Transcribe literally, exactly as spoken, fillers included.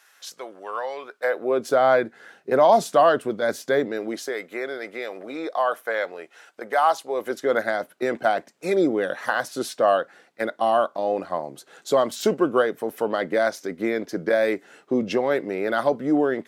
the world at Woodside, it all starts with that statement we say again and again: we are family. The gospel, if it's going to have impact anywhere, has to start in our own homes. So I'm super grateful for my guest again today who joined me, and I hope you were encouraged